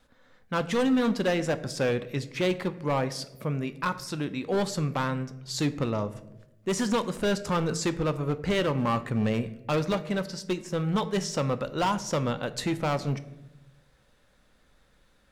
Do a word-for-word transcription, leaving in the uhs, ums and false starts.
Now, joining me on today's episode is Jacob Rice from the absolutely awesome band Superlove. This is not the first time that Superlove have appeared on Mark and Me. I was lucky enough to speak to them not this summer but last summer at two thousand